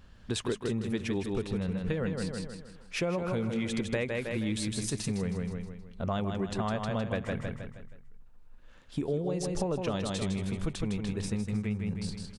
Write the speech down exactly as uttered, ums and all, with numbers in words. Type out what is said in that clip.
The script individuals put in an appearance. Sherlock Holmes used to beg for the use of the sitting room, and I would retire to my bedroom. He always apologized to me for putting me to this inconvenience.